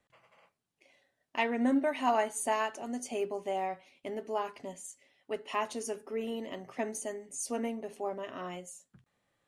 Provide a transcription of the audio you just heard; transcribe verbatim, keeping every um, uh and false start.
I remember how I sat on the table there in the blackness, with patches of green and crimson swimming before my eyes.